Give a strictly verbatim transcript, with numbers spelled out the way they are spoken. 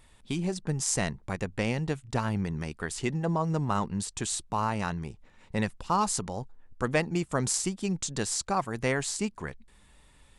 He has been sent by the band of diamond makers hidden among the mountains to spy on me, and if possible, prevent me from seeking to discover their secret.